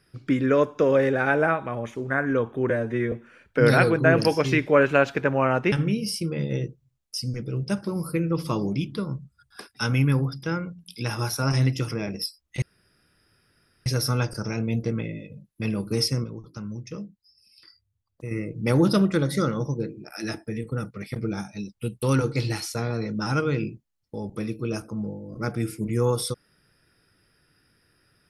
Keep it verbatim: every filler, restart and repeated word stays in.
piloto, el ala, vamos, una locura, tío. Pero Una nada, cuéntame un locura, poco, sí, sí. cuáles las que te molan a A ti. mí, si me, si me preguntas por un género favorito, a mí me gustan las basadas en hechos reales. Esas son las que realmente me, me enloquecen, me gustan mucho. Eh, me gusta mucho la acción, ojo que la- las películas, por ejemplo, la- el- to- todo lo que es la saga de Marvel o películas como Rápido y Furioso